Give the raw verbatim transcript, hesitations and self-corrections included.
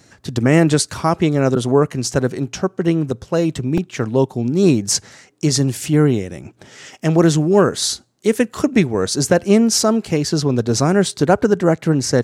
To demand just copying another's work instead of interpreting the play to meet your local needs is infuriating. And what is worse, if it could be worse, is that in some cases when the designer stood up to the director and said,